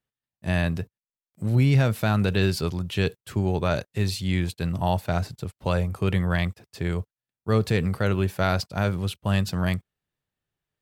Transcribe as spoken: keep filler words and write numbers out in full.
And we have found that it is a legit tool that is used in all facets of play, including ranked, to rotate incredibly fast. I was playing some ranked